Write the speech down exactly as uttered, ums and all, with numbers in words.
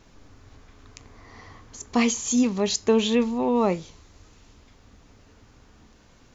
спасибо что живой